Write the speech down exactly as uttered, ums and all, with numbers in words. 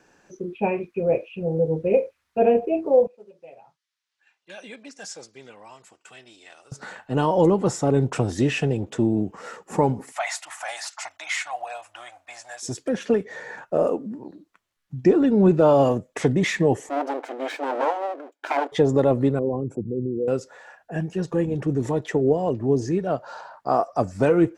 and change direction a little bit, but I think all for the better. Yeah, your business has been around for twenty years, and now all of a sudden transitioning to from face-to-face traditional way of doing business, especially uh, dealing with uh, traditional foods and traditional cultures that have been around for many years, and just going into the virtual world. Was it a, a, a very